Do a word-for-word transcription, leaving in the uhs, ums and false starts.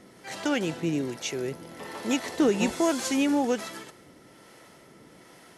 Кто не переучивает? Никто. Японцы не могут